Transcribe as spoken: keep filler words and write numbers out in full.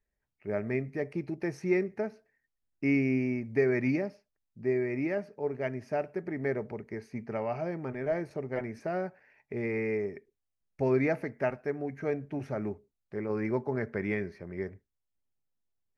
Realmente aquí tú te sientas y deberías, deberías organizarte primero, porque si trabajas de manera desorganizada, eh, podría afectarte mucho en tu salud. Te lo digo con experiencia, Miguel.